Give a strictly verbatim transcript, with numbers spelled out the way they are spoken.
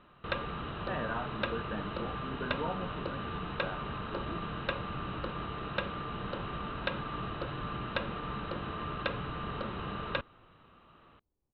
Era in quel tempo un bell'uomo che non esisteva.